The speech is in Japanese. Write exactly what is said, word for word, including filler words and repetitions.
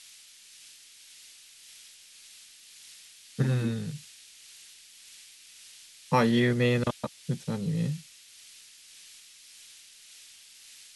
うん。あ、有名なやつアニメ。